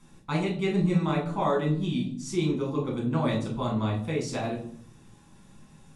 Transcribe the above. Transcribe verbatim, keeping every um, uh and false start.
I had given him my card, and he, seeing the look of annoyance upon my face, added,